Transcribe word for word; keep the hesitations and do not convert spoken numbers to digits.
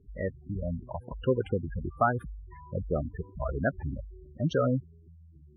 at the end of October twenty twenty-five. I don't take more than that. Enjoy!